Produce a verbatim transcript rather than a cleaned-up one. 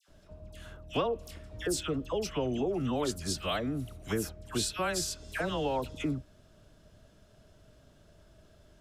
Well, it's an ultra-low noise design with precise analog in